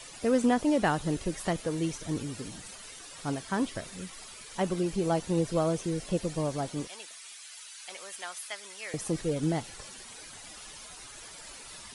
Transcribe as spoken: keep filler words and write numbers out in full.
There was nothing about him to excite the least uneasiness. On the contrary, I believed he liked me as well as he was capable of liking anybody, and it was now seven years since we had met.